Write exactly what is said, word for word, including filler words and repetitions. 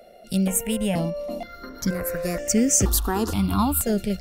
in this video. Do not forget to subscribe and also click